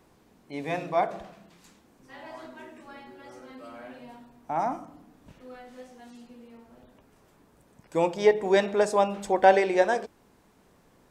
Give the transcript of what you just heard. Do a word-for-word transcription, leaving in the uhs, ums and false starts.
even but हाँ क्योंकि ये टू एन प्लस वन छोटा ले लिया ना,